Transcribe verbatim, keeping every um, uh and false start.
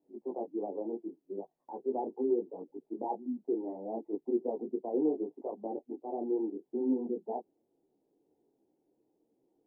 itu kajira-kajira kujira asi vari kuedza kuti vadike nyaya yacho kuita kuti painozosvika kubara mingi inyenge dzati